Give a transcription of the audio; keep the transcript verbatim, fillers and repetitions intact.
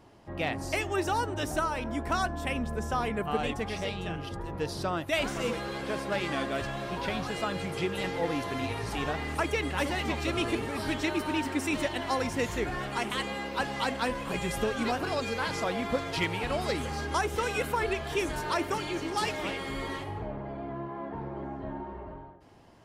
Guess. It was on the sign. You can't change the sign of Bonita Casita. I changed the sign. This is... Just let you know, guys. He changed the sign to Jimmy and Ollie's Bonita Casita. I didn't. I said it to Jimmy, but Jimmy's Bonita Casita and Ollie's here too. I had... I, I, I, I just thought you, you might... put it onto that sign. You put Jimmy and Ollie's. I thought you'd find it cute. I thought you'd like it.